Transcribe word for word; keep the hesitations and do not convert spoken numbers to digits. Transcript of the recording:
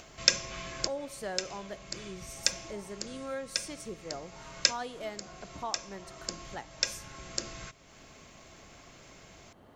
Also on the east is the newer Cityville high-end apartment complex.